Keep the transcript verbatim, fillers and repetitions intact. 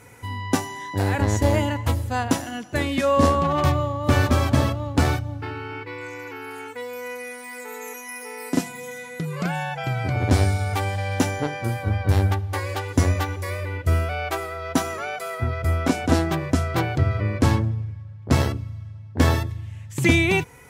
para hacerte falta yo. Sí.